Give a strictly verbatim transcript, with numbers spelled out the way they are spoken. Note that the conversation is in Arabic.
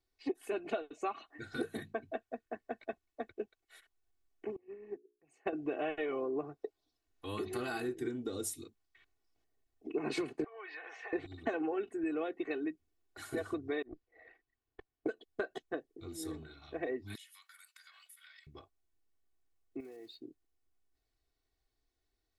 تصدق صح. تصدق ايوه والله. هو طالع عليه ترند اصلا. ما شفتوش. انت لما قلت دلوقتي خليتني اخد بالي. خلصانه يا عم، ماشي. ماشي، فكر انت كمان في لعيب بقى. ماشي.